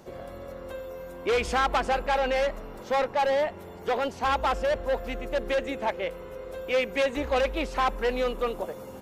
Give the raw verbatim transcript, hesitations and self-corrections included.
এই সাপ আসার কারণে সরকারে যখন সাপ আসে প্রকৃতিতে বেজি থাকে, এই বেজি করে কি সাপরে নিয়ন্ত্রণ করে।